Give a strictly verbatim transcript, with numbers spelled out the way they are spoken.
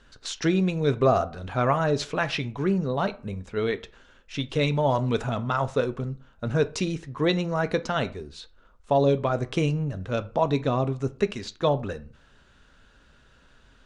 Streaming with blood and her eyes flashing green lightning through it, she came on with her mouth open and her teeth grinning like a tiger's, followed by the king and her bodyguard of the thickest goblin.